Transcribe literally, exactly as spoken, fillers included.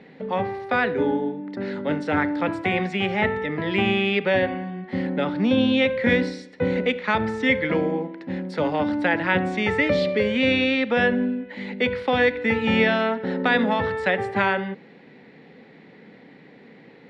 oft verlobt und sagt trotzdem, sie hätt im Leben noch nie geküsst, ich hab's ihr gelobt. Zur Hochzeit hat sie sich begeben, ich folgte ihr beim Hochzeitstanz.